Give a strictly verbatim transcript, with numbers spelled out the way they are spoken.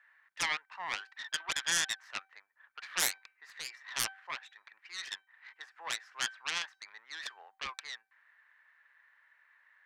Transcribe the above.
John paused and would have added something, but Frank, his face half flushed in confusion, his voice less rasping than usual, broke in.